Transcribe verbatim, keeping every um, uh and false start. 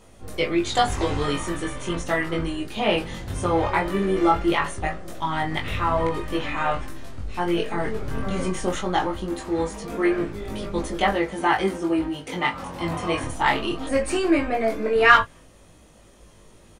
It reached us globally since this team started in the U K, so I really love the aspect on how they have how they are using social networking tools to bring people together, because that is the way we connect in today's society. As a team in Minneapolis,